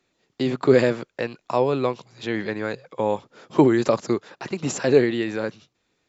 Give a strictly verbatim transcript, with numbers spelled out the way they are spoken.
If you could have an hour long conversation with anyone or who would you talk to? I think decided already this one